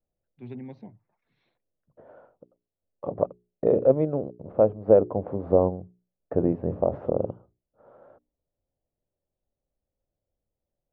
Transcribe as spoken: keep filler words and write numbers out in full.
dos de animação. Opa, eh, a mim não faz-me zero confusão que a Disney faça